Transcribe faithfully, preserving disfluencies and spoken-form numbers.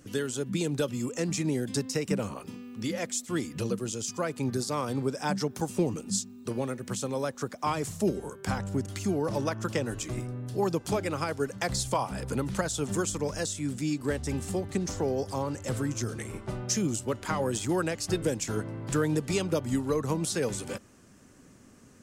There's a B M W engineered to take it on. The X three delivers a striking design with agile performance. The one hundred percent electric i four packed with pure electric energy. Or the plug-in hybrid X five, an impressive versatile S U V granting full control on every journey. Choose what powers your next adventure during the B M W Road Home Sales event.